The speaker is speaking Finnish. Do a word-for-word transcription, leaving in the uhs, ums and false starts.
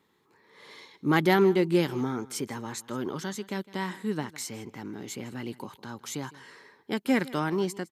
Madame de Guermantes sitä vastoin osasi käyttää hyväkseen tämmöisiä välikohtauksia ja kertoa niistä